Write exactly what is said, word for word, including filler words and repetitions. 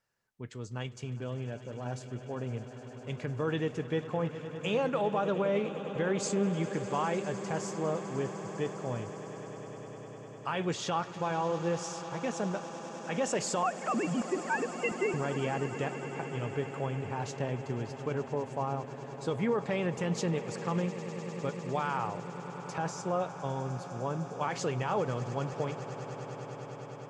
which was nineteen billion at the last reporting, and, and converted it to Bitcoin. And, oh, by the way, very soon you could buy a Tesla with Bitcoin. I was shocked by all of this. I guess I'm not, I guess I saw it. Right, he added, you know, Bitcoin hashtag to his Twitter profile. So if you were paying attention, it was coming. But wow, Tesla owns one, well, actually now it owns one point